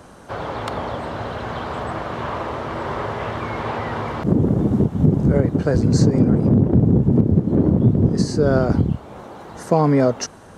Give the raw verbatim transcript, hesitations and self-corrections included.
Very pleasant scenery. This uh, farmyard